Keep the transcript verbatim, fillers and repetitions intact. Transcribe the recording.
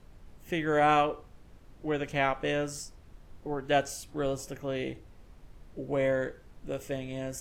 figure out where the cap is, or that's realistically where the thing is.